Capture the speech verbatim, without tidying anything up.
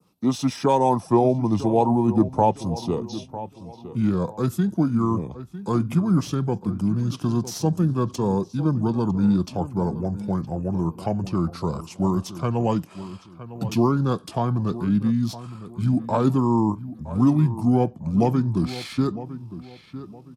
This is shot on film, and there's a lot of really good props and sets. Yeah, I think what you're, I get what you're saying about the Goonies, because it's something that uh, even Red Letter Media talked about at one point on one of their commentary tracks, where it's kind of like, during that time in the eighties, you either really grew up loving the shit